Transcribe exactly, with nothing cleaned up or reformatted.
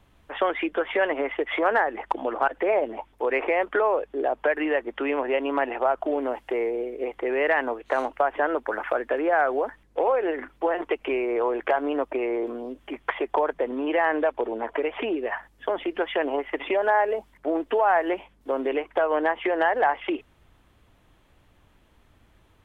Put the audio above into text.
Son situaciones excepcionales, como los A T N. Por ejemplo, la pérdida que tuvimos de animales vacunos este este verano que estamos pasando por la falta de agua, o el puente que o el camino que, que se corta en Miranda por una crecida. Son situaciones excepcionales, puntuales, donde el Estado Nacional asiste.